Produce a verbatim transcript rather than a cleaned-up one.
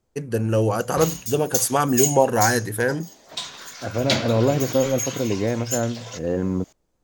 جدا، لو اتعرضت قدامك هتسمعها مليون مرة عادي، فاهم؟ فانا انا والله بتمنى الفتره اللي جايه مثلا